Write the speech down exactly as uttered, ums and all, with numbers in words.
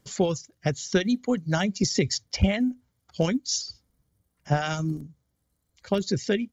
fourth at thirty point nine six, ten points, um, close to thirty